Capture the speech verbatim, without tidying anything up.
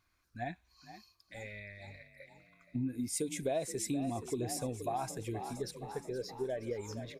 né? É... E se eu tivesse assim uma coleção vasta de orquídeas, com certeza seguraria aí uma de